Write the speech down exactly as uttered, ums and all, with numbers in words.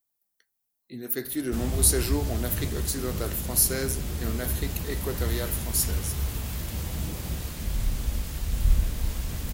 Il effectue de nombreux séjours en Afrique occidentale française et en Afrique équatoriale française.